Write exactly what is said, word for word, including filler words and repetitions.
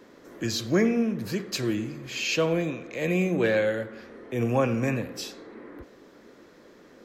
Is winged victory showing anywhere in one minute?